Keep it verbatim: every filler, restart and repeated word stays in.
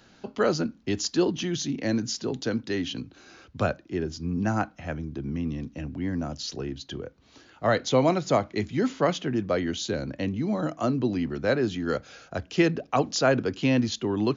present, it's still juicy, and it's still temptation, but it is not having dominion, and we are not slaves to it. All right, so I want to talk, if you're frustrated by your sin and you are an unbeliever, that is, you're a, a kid outside of a candy store looking